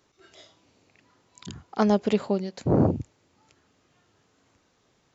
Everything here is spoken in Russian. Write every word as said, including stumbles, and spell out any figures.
она приходит